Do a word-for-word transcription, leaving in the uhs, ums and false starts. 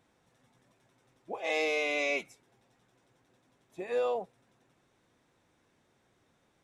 Wait till